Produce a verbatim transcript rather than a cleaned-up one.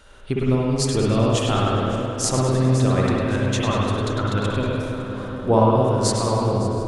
He belongs to a large family, some of whom died in early childhood and at birth, while others are more